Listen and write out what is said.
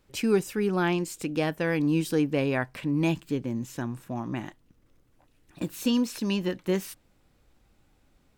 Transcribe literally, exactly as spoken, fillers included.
two or three lines together, and usually they are connected in some format. It seems to me that this